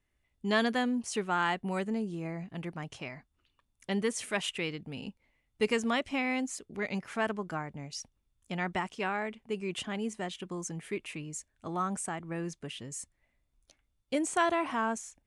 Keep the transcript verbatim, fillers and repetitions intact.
None of them survived more than a year under my care. And this frustrated me because my parents were incredible gardeners. In our backyard, they grew Chinese vegetables and fruit trees alongside rose bushes. Inside our house,